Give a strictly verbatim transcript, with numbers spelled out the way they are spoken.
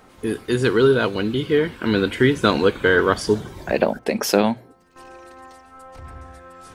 Is, is it really that windy here? I mean, the trees don't look very rustled. I don't think so.